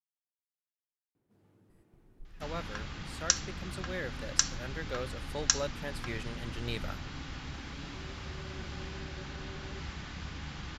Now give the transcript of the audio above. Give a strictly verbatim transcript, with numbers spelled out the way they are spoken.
However, Sark becomes aware of this and undergoes a full blood transfusion in Geneva.